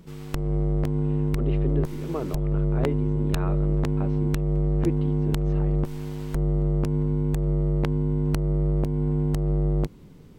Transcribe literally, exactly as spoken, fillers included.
Und ich finde sie immer noch nach all diesen Jahren passend für diese Zeit.